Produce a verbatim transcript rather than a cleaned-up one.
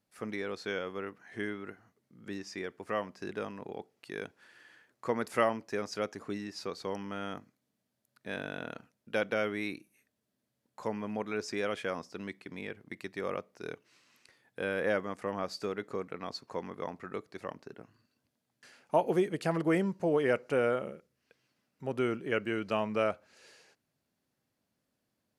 fundera och se över hur vi ser på framtiden och eh, kommit fram till en strategi så, som eh, där, där vi kommer modellisera tjänsten mycket mer, vilket gör att eh, även för de här större kunderna så kommer vi ha en produkt i framtiden. Ja, och vi, vi kan väl gå in på ert eh, modulerbjudande.